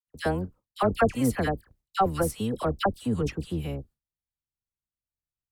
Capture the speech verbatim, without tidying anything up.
جنگ اور پتلی سڑک اب وسیع اور پکی ہو چکی ہے۔